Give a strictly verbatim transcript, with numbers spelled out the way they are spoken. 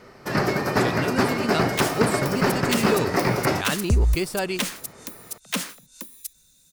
చెన్నైలో జరిగిన ఓ సంగీత కచేరీలో ఫ్యాన్ని ఒకేసారి